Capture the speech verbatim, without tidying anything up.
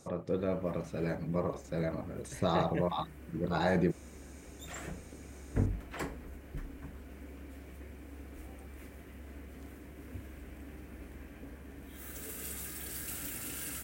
تقول لها بره السلام، بره السلام، الساعة أربعة عادي.